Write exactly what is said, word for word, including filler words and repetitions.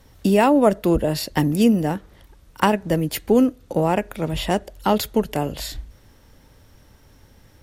Hi ha obertures amb llinda, arc de mig punt o arc rebaixat als portals.